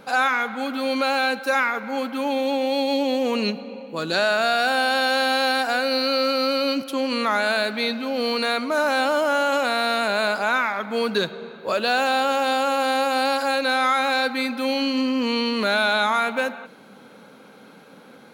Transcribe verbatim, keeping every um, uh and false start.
أعبد ما تعبدون ولا أنتم عابدون ما أعبد ولا أنا عابد ما عبدتم